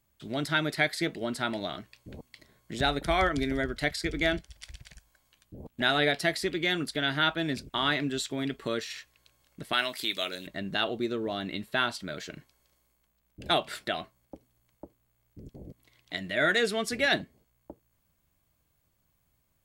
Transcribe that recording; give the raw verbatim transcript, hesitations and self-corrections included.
So one time with tech skip, one time alone. Just out of the car, I'm getting ready for tech skip again. Now that I got tech skip again, what's going to happen is I am just going to push the final key button, and that will be the run in fast motion. Oh, duh. And there it is once again.